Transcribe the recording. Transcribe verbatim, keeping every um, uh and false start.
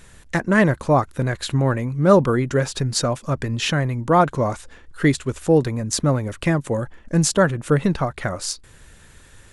At nine o'clock the next morning, Melbury dressed himself up in shining broadcloth, creased with folding and smelling of camphor, and started for Hintock House.